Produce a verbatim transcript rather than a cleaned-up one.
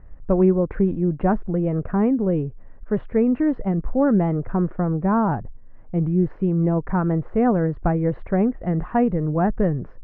but we will treat you justly and kindly, for strangers and poor men come from God, and you seem no common sailors by your strength and height in weapons.